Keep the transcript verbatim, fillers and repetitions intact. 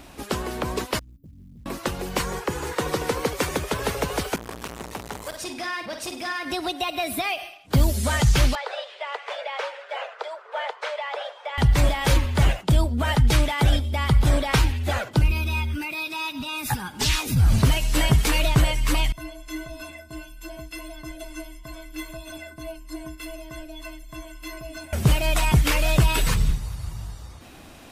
What you gonna, what you gonna do with that dessert? Do what, do what, do what, do that, do that, do what, do that, do that. Murder that, murder that, dance floor, dance floor. Make, make, murder, make, make. Murder that, murder that.